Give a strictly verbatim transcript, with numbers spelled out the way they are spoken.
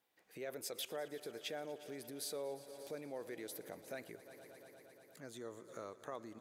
If you haven't subscribed yet to the channel, please do so. Plenty more videos to come. Thank you. As you have uh, probably